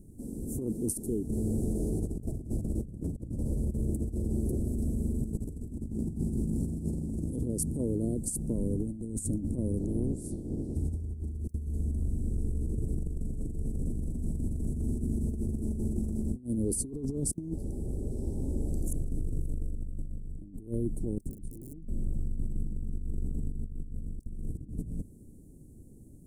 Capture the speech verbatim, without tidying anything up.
for escape. It has power locks, power windows, and power doors. Manual seat adjustment. And gray cloth interior.